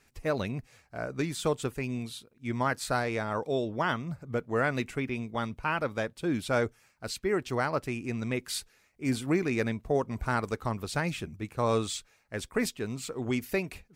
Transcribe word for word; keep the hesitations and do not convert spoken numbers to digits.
telling. Uh, these sorts of things, you might say, are all one, but we're only treating one part of that too. So a spirituality in the mix is really an important part of the conversation, because as Christians, we think